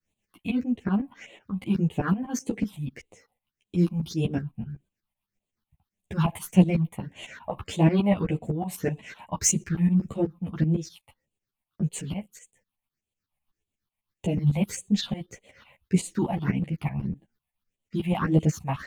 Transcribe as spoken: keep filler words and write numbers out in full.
Irgendwann und irgendwann hast du geliebt. Irgendjemanden. Du hattest Talente, ob kleine oder große, ob sie blühen konnten oder nicht. Und zuletzt, deinen letzten Schritt bist du allein gegangen, wie wir alle das machen.